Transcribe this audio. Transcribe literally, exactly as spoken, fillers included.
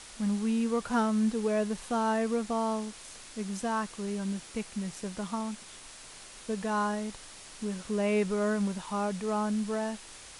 when we were come to where the thigh revolves exactly on the thickness of the haunch, the guide, with labor and with hard-drawn breath,